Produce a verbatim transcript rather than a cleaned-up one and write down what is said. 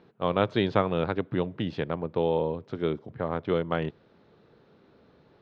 哦，那自营商呢，他就不用避险那么多，这个股票他就会卖。